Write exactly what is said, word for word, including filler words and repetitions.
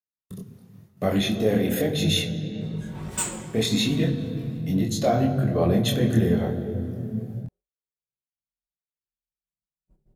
Parasitaire infecties, pesticiden, in dit stadium kunnen we alleen speculeren.